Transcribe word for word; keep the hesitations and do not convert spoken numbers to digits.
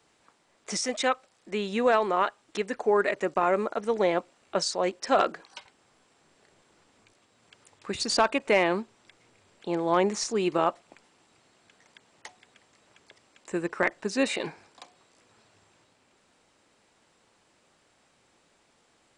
To cinch up the U L knot, give the cord at the bottom of the lamp a slight tug. Push the socket down and line the sleeve up to the correct position.